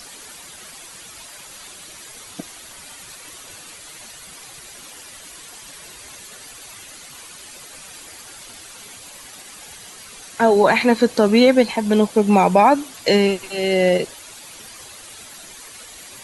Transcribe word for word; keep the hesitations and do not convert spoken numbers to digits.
او احنا في الطبيعي بنحب نخرج مع بعض. آه،